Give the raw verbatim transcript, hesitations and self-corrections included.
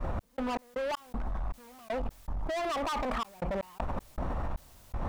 วันนี้ยังรู้ไหมเรื่องนั้นกลายเป็นข่าวใหญ่ไปแล้ว